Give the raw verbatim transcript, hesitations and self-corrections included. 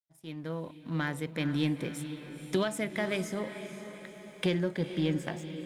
siendo más dependientes. Tú acerca de eso, ¿qué es lo que piensas?